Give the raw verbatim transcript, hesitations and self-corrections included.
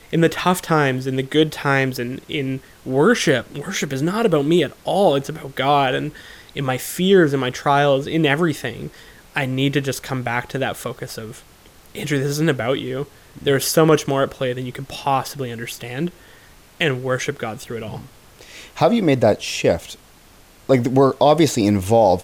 in the tough times, in the good times, and in worship, worship is not about me at all. It's about God. And in my fears and my trials, in everything, I need to just come back to that focus of, Andrew, this isn't about you. There's so much more at play than you can possibly understand, and worship God through it all. How have you made that shift? Like, we're obviously involved